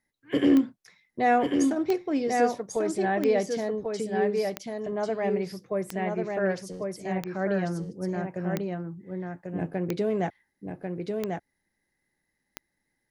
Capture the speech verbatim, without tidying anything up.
Now, some people use now, this for poison ivy. I tend to use I tend another remedy for poison ivy first. For poison ivy anacardium. We're not going to. We're not going to. Not going to be doing that. Not going to be doing that.